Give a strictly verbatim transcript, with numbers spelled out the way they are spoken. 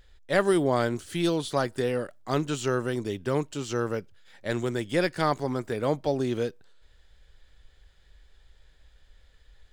everyone feels like they're undeserving, they don't deserve it, and when they get a compliment, they don't believe it.